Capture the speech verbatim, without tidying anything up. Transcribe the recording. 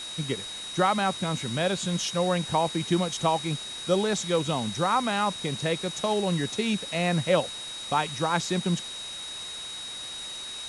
You get it. Dry mouth comes from medicine, snoring, coffee, too much talking. The list goes on. Dry mouth can take a toll on your teeth and health. Fight dry symptoms